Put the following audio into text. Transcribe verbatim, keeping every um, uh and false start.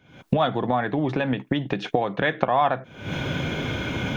moegurmaanide uus lemmik vintage pood Retro Art.